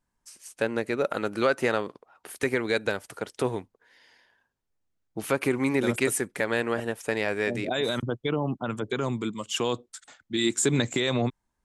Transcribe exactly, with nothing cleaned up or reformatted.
استنى كده، انا دلوقتي انا بفتكر بجد، انا افتكرتهم. وفاكر مين اللي انا كسب كمان واحنا في تانية اعدادي، ايوه، اوف. انا فاكرهم انا فاكرهم بالماتشات، بيكسبنا كام وهم